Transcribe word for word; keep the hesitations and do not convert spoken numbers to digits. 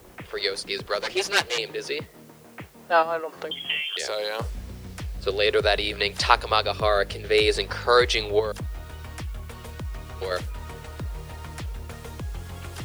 for Yosuke's brother. He's not named, is he? No, I don't think yeah. so, yeah. So later that evening, Takamagahara conveys encouraging word.